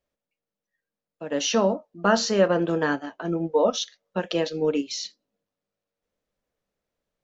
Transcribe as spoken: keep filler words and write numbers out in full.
Per això va ser abandonada en un bosc perquè es morís.